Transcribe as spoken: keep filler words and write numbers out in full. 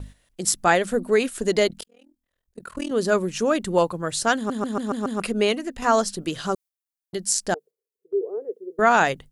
In spite of her grief for the dead king, the queen was overjoyed to welcome her son home, commanded the palace to be hung with stuff to do honor to the bride.